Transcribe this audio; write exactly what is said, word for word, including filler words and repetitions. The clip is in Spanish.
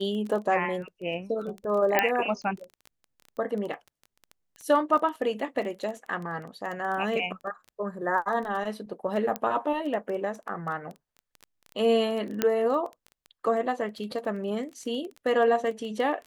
Y Ah, totalmente, okey. sobre todo las A de ver, ¿cómo son? Barranquilla, porque mira, son papas fritas, pero hechas a mano, o sea, nada de Okey. papas congeladas, nada de eso, tú coges la papa y la pelas a mano. Eh, luego coges la salchicha también, sí, pero la salchicha